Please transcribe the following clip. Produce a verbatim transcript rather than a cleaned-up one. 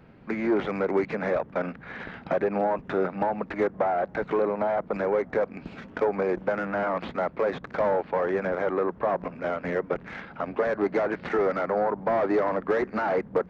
to use them that we can help, and I didn't want the moment to get by. I took a little nap, and they wake up and told me they'd been announced, and I placed a call for you, and it had a little problem down here, but I'm glad we got it through, and I don't want to bother you on a great night, but